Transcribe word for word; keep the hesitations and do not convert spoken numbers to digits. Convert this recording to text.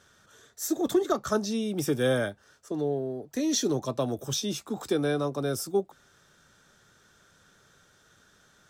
すごい、とにかく感じいい店で、その、店主の方も腰低くてね、なんかね、すごく、